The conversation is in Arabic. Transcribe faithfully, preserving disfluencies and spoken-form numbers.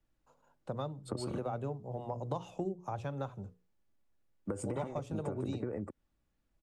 تمام، واللي صلى. بعدهم هم ضحوا عشاننا احنا، بس دي وضحوا حاجه عشان انت انت موجودين. كده انت